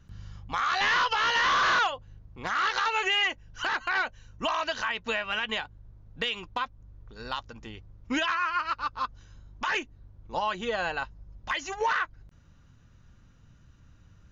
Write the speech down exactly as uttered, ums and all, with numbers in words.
มาแล้วมาแล้วงาครับทันทีรอตั้งไข่เปื่อยมาแล้วเนี่ยเด้งปั๊บรับทันทีไปรอเฮียอะไรล่ะไปสิวะ